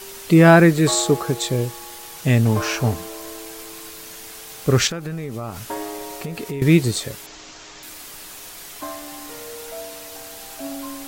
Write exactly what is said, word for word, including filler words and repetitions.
ત્યારે જે સુખ છે એનું શું? પૃષદની વાત કંઈક એવી જ છે.